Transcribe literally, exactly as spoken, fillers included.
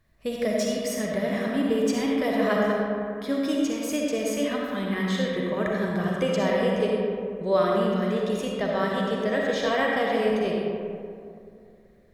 एक अजीब सा डर हमें बेचैन कर रहा था, क्योंकि जैसे जैसे हम फाइनेंशियल रिकॉर्ड खंगालते जा रहे थे, वो आने वाली किसी तबाही की तरफ इशारा कर रहे थे।